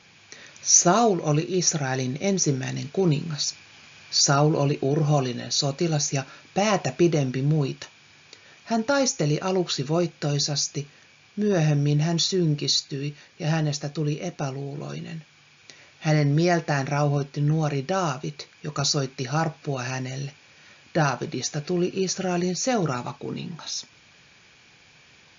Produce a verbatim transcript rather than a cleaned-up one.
Saul oli Israelin ensimmäinen kuningas. Saul oli urhoollinen sotilas ja päätä pidempi muita. Hän taisteli aluksi voittoisasti, myöhemmin hän synkistyi ja hänestä tuli epäluuloinen. Hänen mieltään rauhoitti nuori Daavid, joka soitti harppua hänelle. Daavidista tuli Israelin seuraava kuningas.